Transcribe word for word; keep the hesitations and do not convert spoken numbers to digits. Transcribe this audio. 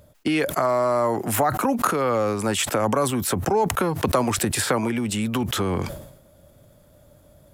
И а, вокруг, значит, образуется пробка, потому что эти самые люди идут